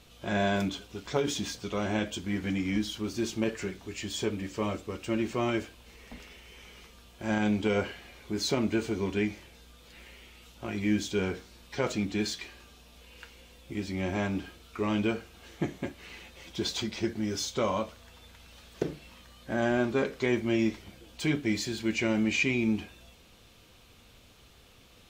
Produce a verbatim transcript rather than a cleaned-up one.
and the closest that I had to be of any use was this metric, which is seventy-five by twenty-five, and uh, with some difficulty I used a cutting disc using a hand grinder just to give me a start, and that gave me two pieces which I machined